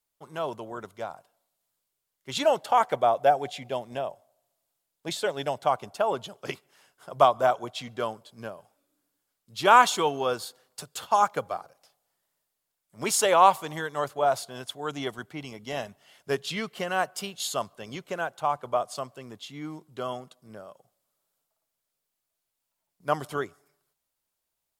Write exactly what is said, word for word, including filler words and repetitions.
don't know the Word of God. Because you don't talk about that which you don't know. We certainly don't talk intelligently about that which you don't know. Joshua was to talk about it. And we say often here at Northwest, and it's worthy of repeating again, that you cannot teach something, you cannot talk about something that you don't know. Number three,